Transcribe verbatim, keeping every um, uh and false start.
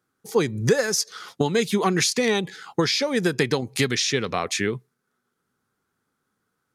Hopefully this will make you understand or show you that they don't give a shit about you.